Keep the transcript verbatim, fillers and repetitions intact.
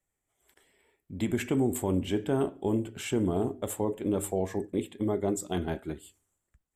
Die Bestimmung von Jitter und Shimmer erfolgt in der Forschung nicht immer ganz einheitlich.